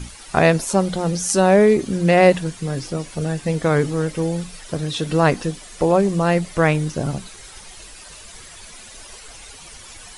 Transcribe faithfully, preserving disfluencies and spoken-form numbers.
I am sometimes so mad with myself when I think over it all that I should like to blow my brains out.